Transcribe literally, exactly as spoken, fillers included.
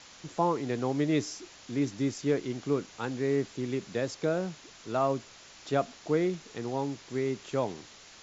Found in the nominees' list this year include Andre Filipe Desker, Lau Chiap Khai and Wong Kwei Cheong.